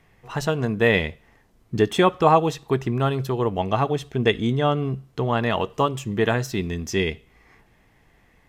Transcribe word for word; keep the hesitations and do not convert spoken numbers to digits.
하셨는데 이제 취업도 하고 싶고 딥러닝 쪽으로 뭔가 하고 싶은데 이 년 동안에 어떤 준비를 할 수 있는지